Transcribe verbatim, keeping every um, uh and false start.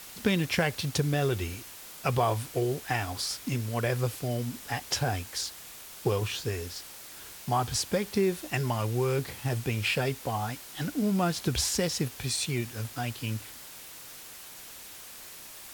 been attracted to melody above all else in whatever form that takes, Welsh says. My perspective and my work have been shaped by an almost obsessive pursuit of making